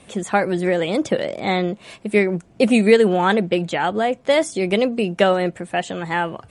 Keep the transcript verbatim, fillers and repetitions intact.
his heart was really into it. And if you're if you really want a big job like this, you're going to be going professional, have